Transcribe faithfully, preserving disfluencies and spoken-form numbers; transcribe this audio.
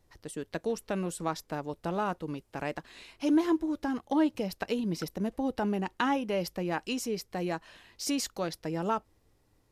lähtöisyyttä, kustannusvastaavuutta, laatumittareita. Hei, mehän puhutaan oikeasta ihmisistä. Me puhutaan meidän äideistä ja isistä ja siskoista ja lapsista.